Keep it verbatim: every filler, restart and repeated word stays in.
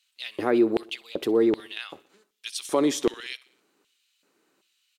and how you worked your way up to where you are now. It's a funny story.